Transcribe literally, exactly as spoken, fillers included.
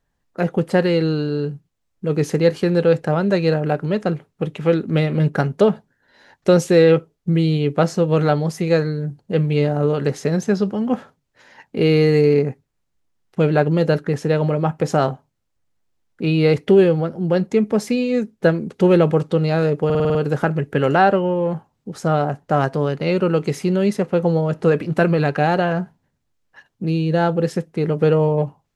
a escuchar el, lo que sería el género de esta banda, que era black metal, porque fue, el- me, me encantó. Entonces, mi paso por la música en, en mi adolescencia, supongo, eh, fue black metal, que sería como lo más pesado. Y estuve un buen, un buen tiempo así, tam- tuve la oportunidad de poder dejarme el pelo largo, usaba, estaba todo de negro, lo que sí no hice fue como esto de pintarme la cara, ni nada por ese estilo, pero